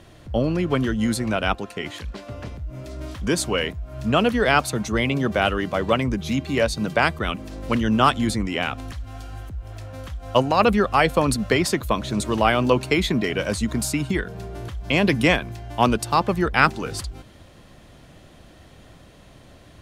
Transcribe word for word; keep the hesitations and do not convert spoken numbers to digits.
only when you're using that application. This way, none of your apps are draining your battery by running the G P S in the background when you're not using the app. A lot of your iPhone's basic functions rely on location data, as you can see here, and again, on the top of your app list.